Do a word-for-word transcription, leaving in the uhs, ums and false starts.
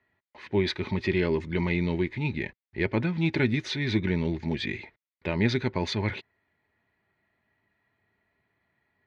В поисках материалов для моей новой книги я по давней традиции заглянул в музей. Там я закопался в архиве.